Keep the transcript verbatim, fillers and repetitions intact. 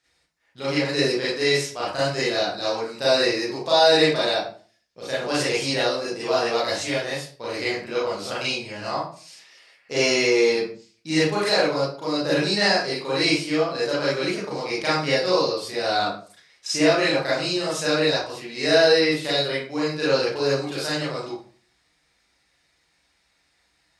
Lógicamente dependés bastante de la, la voluntad de, de tus padres para, o sea, no puedes elegir a dónde te vas de vacaciones, por ejemplo, cuando sos niño, ¿no? Eh, y después, claro, cuando, cuando termina el colegio, la etapa del colegio, es como que cambia todo, o sea, se abren los caminos, se abren las posibilidades, ya el reencuentro después de muchos años con tu